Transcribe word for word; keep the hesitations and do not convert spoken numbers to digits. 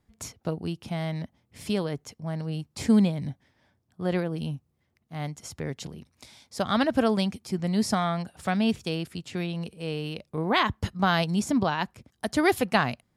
but we can feel it when we tune in, literally and spiritually. So I'm going to put a link to the new song from Eighth Day featuring a rap by Neeson Black, a terrific guy.